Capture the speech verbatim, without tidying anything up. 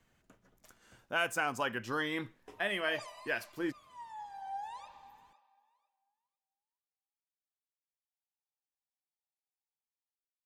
That sounds like a dream. Anyway, yes, please.